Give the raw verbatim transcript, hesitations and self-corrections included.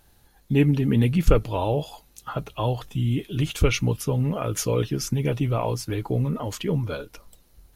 Neben dem Energieverbrauch hat auch die Lichtverschmutzung als solches negative Auswirkungen auf die Umwelt.